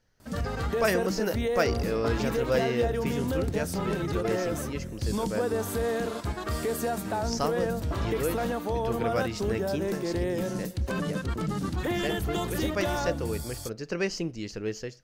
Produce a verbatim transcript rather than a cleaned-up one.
Pai, é uma cena. Pai, eu já trabalhei, fiz um turno, já subi, trabalhei cinco dias, comecei a trabalhar no sábado, dia dois, estou a gravar isto na quinta, acho que é dia sete. Hoje é pai dia sete ou oito, mas pronto, eu trabalhei cinco dias, trabalhei sexta.